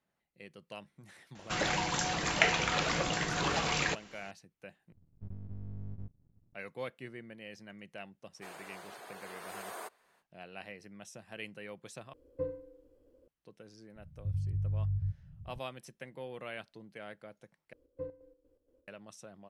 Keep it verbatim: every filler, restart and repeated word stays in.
ei tota, ja sitten ajokoekin hyvin meni, ei siinä mitään, mutta siltikin kun sitten kävi vähän läheisimmässä rintajoupuissa, totesi siinä, että on siitä vaan avaimet sitten kouraa ja tunti aikaa, että käy elämässä ja